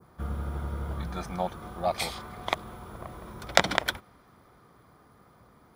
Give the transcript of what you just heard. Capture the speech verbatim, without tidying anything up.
it does not rattle.